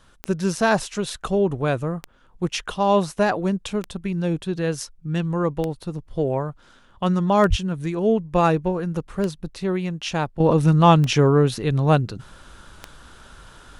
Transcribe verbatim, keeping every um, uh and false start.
The disastrous cold weather, which caused that winter to be noted as memorable to the poor, on the margin of the old Bible in the Presbyterian chapel of the Nonjurors in London.